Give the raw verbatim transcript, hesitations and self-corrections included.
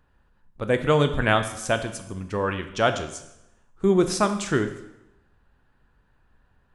But they could only pronounce the sentence of the majority of judges, who, with some truth,